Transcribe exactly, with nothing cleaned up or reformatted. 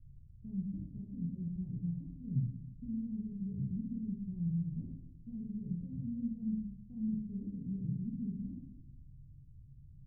Trong suốt quá trình tồn tại và phát triển, thì ngoài lực lượng chính quy và nòng cốt là lực lượng công an nhân dân và một số lực lượng chính quy khác,